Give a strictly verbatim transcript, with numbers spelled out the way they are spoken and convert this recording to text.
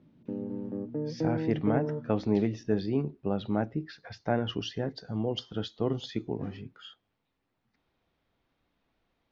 S'ha afirmat que els nivells de zinc plasmàtics estan associats a molts trastorns psicològics.